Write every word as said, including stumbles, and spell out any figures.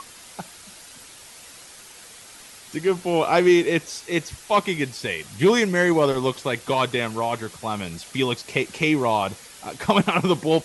It's a good point. I mean, it's it's fucking insane. Julian Merryweather looks like goddamn Roger Clemens, Felix K. K-Rod uh, coming out of the bullpen.